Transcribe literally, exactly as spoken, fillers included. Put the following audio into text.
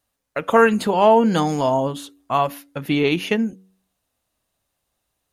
According to all known laws of aviation,